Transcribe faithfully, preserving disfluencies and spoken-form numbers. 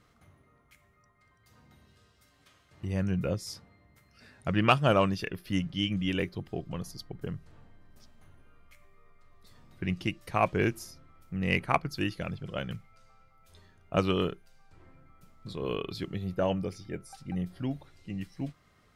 Die handeln das. Aber die machen halt auch nicht viel gegen die Elektro-Pokémon, das ist das Problem. Für den Kick Carpels. Nee, Carpels will ich gar nicht mit reinnehmen. Also, so, es juckt mich nicht darum, dass ich jetzt gegen den Flug, gegen die Flug